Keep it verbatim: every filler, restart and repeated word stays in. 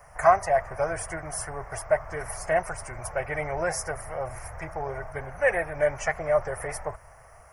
contact with other students who were prospective Stanford students by getting a list of, of people that have been admitted and then checking out their Facebook